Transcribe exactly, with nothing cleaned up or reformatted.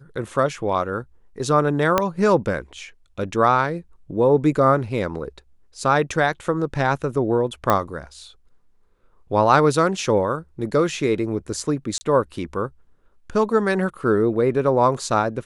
and fresh water is on a narrow hill bench, a dry, woe-begone hamlet, sidetracked from the path of the world's progress. While I was on shore, negotiating with the sleepy storekeeper, Pilgrim and her crew waited alongside the